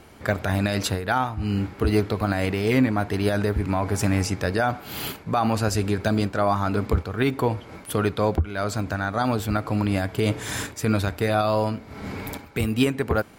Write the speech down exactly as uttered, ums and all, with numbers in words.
Cartagena del Chairá, un proyecto con la A R N, material de firmado que se necesita allá. Vamos a seguir también trabajando en Puerto Rico, sobre todo por el lado de Santana Ramos, es una comunidad que se nos ha quedado pendiente por